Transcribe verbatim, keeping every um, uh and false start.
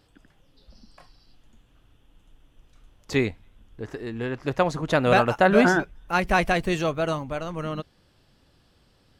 Sí, lo, lo, lo estamos escuchando, ¿verdad? ¿Lo estás, Luis? Ah, ahí está, ahí está, estoy yo, perdón, perdón, pero no...